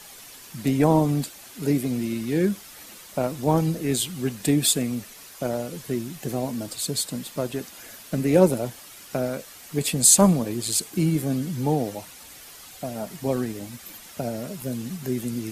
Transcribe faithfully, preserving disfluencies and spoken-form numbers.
beyond leaving the E U. Uh, one is reducing uh, the development assistance budget, and the other, uh, which in some ways is even more uh, worrying uh, than leaving the E U.